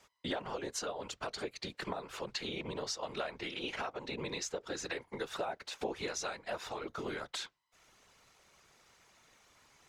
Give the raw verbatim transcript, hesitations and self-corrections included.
Jan Hollitzer und Patrick Diekmann von T E Online punkt de haben den Ministerpräsidenten gefragt, woher sein Erfolg rührt.